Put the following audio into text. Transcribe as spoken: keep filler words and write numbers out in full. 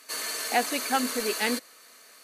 As we come to the end